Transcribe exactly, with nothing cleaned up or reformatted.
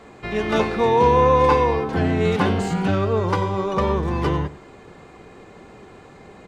In the cold rain and snow.